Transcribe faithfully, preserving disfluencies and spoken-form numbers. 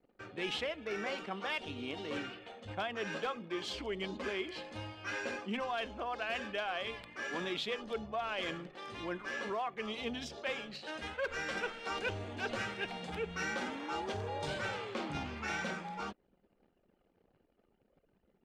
They said they may come back again. They kind of dug this swinging place. You know, I thought I'd die when they said goodbye and went rocking into space.